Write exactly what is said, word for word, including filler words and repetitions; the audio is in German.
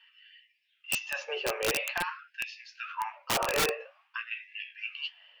Ist das nicht Amerika, das uns davon alle eine Unabhängigkeit